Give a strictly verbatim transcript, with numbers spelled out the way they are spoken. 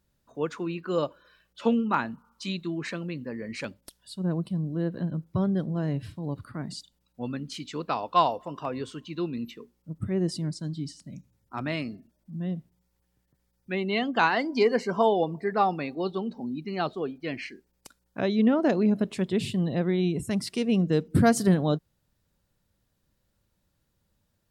活出一个充满基督生命的人生。So that we can live an abundant life full of Christ. 我们祈求祷告，奉靠耶稣基督名求。We pray this in your Son Jesus' name. Amen. Amen. 每年感恩节的时候，我们知道美国总统一定要做一件事。Uh, you know that we have a tradition every Thanksgiving. The president will